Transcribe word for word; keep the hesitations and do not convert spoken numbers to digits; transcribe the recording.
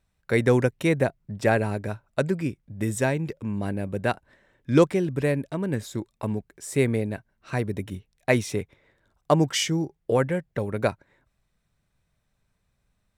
ꯀꯩꯗꯧꯔꯛꯀꯦꯗ ꯖꯥꯔꯥꯒ ꯑꯗꯨꯒꯤ design ꯃꯥꯟꯅꯕꯗ local ꯕ꯭ꯔꯦꯟด์ꯑꯃꯅꯁꯨ ꯑꯃꯨꯛ ꯁꯦꯝꯃꯦꯅ ꯍꯥꯏꯕꯗꯒꯤ ꯑꯩꯁꯦ ꯑꯃꯨꯛꯁꯨ ꯑꯣꯔꯗꯔ ꯇꯧꯔꯒ